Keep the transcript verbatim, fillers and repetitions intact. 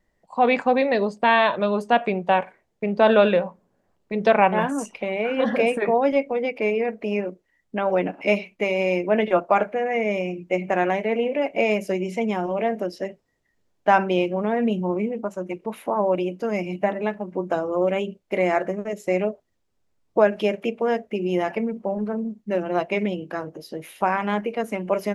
Hobby, hobby, me gusta, me gusta pintar. Pinto al óleo, pinto Ah, ranas. ok, ok, Sí. oye, oye, qué divertido. No, bueno, este, bueno, yo aparte de, de estar al aire libre, eh, soy diseñadora, entonces también uno de mis hobbies, mi pasatiempos favoritos es estar en la computadora y crear desde cero cualquier tipo de actividad que me pongan, de verdad que me encanta. Soy fanática cien por ciento